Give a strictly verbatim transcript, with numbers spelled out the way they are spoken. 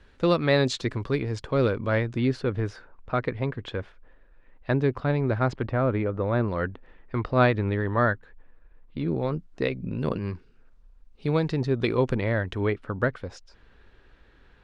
Philip managed to complete his toilet by the use of his pocket handkerchief, and declining the hospitality of the landlord, implied in the remark, "You won't take nothin'." He went into the open air to wait for breakfast.